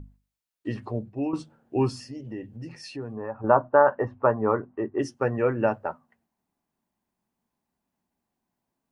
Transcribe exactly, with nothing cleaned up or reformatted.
Il compose aussi des dictionnaires latin-espagnol et espagnol-latin.